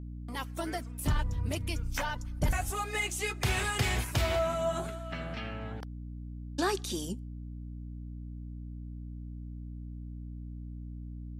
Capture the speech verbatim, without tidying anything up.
Now from the top, make it drop. That's, That's what makes you beautiful. Likey.